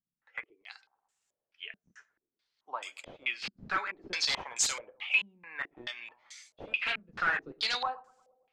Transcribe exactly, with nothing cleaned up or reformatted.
picking at yet. Like, she's so into sensation and so into pain, and she kind of decides, like, you know what?